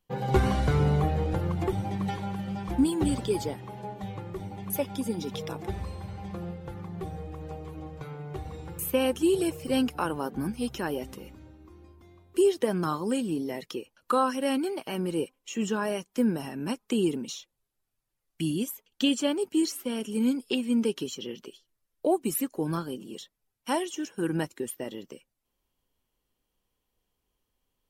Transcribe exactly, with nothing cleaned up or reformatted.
Min Bir Gece səkkizinci kitab. Səədli ilə Firəng arvadının hekayəti. Bir də nağıl eləyirlər ki, Qahirənin əmiri Şücaəddin Məhəmməd deyirmiş: biz gecəni bir Səədlinin evində keçirirdik. O bizi qonaq eləyir, hər cür hörmət göstərirdi.